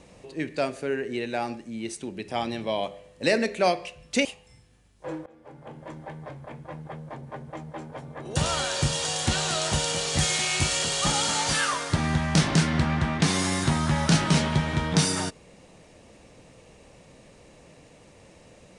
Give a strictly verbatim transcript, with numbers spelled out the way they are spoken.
Utanför Irland i Storbritannien var eleven Clark Tick.